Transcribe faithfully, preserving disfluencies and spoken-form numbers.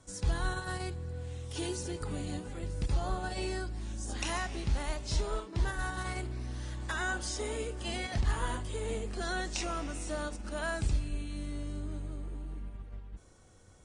Spine keeps me quivering for you. So happy that you're mine. I'm shaking, I can't control myself 'cause